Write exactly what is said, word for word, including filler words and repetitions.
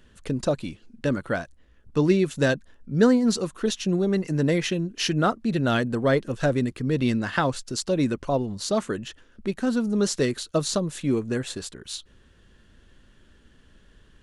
Kentucky, Democrat, believed that millions of Christian women in the nation should not be denied the right of having a committee in the House to study the problem of suffrage because of the mistakes of some few of their sisters.